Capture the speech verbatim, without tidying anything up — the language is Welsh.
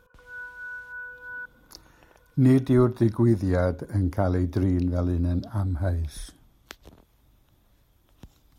Nid yw'r digwyddiad yn cael ei drin fel un yn amheus.